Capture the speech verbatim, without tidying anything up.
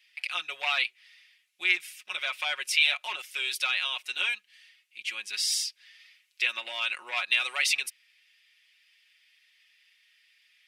underway with one of our favourites here on a Thursday afternoon. He joins us down the line right now. The racing and